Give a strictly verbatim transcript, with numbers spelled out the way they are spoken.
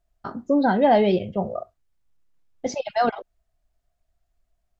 啊，增长越来越严重了，而且也没有人。